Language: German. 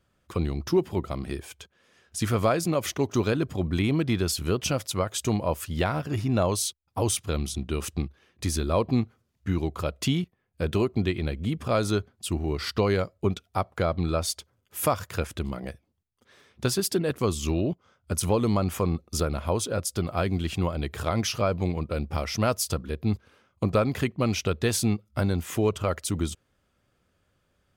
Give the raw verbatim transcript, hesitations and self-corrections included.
Konjunkturprogramm hilft. Sie verweisen auf strukturelle Probleme, die das Wirtschaftswachstum auf Jahre hinaus ausbremsen dürften. Diese lauten Bürokratie, erdrückende Energiepreise, zu hohe Steuer- und Abgabenlast, Fachkräftemangel. Das ist in etwa so, als wolle man von seiner Hausärztin eigentlich nur eine Krankschreibung und ein paar Schmerztabletten, und dann kriegt man stattdessen einen Vortrag zu Gesundheit.